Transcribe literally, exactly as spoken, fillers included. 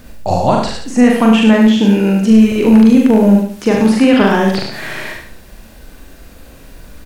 Ort? Sehr von Menschen, die Umgebung, die Atmosphäre halt.